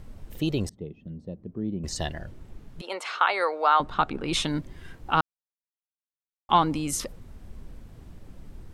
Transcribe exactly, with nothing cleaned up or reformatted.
feeding stations at the breeding center. The entire wild population uh, on these